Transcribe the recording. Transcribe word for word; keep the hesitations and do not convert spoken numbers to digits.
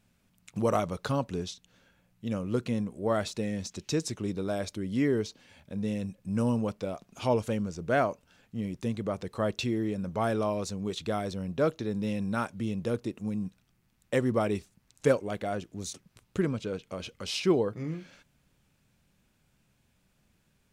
what I've accomplished, you know, looking where I stand statistically the last three years, and then knowing what the Hall of Fame is about. You know, you think about the criteria and the bylaws in which guys are inducted, and then not be inducted when everybody felt like I was pretty much a, a, a sure. Mm-hmm.